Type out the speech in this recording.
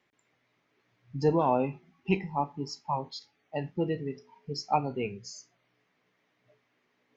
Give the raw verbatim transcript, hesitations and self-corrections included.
The boy picked up his pouch and filled it with his own things.